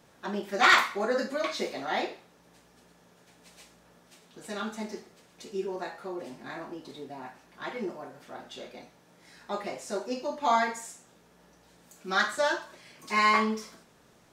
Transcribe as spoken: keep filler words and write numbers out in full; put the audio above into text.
I mean, for that, order the grilled chicken, right? Listen, I'm tempted to eat all that coating. I don't need to do that. I didn't order the fried chicken. Okay, so equal parts matzah and